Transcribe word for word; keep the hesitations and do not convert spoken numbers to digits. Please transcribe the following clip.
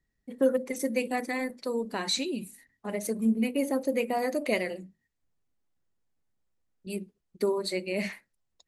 प्रवृत्ति से देखा जाए तो काशी, और ऐसे घूमने के हिसाब से देखा जाए तो केरल। ये दो जगह।